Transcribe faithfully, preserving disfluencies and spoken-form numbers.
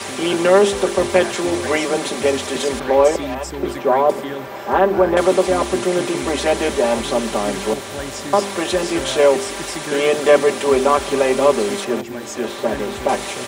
He nursed the perpetual grievance against his employer and his job, and whenever the opportunity presented, and sometimes when it not present itself, he endeavored to inoculate others with dissatisfaction.